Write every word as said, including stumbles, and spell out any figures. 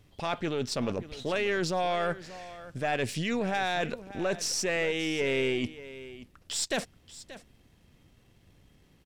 popular some of the players are, that if you had, let's say, a Steph